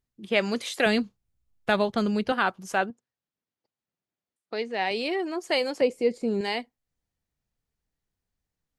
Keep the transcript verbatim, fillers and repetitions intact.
Que é muito estranho. Tá voltando muito rápido, sabe? Pois é, aí não sei, não sei se assim, né?